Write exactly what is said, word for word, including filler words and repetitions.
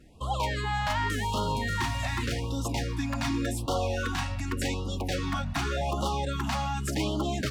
There's nothing in this world I can take away from my girl.